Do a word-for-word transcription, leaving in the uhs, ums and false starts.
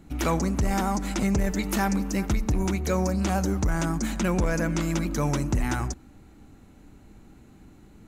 Going down, and every time we think we through, we go another round. Know what I mean, we going down.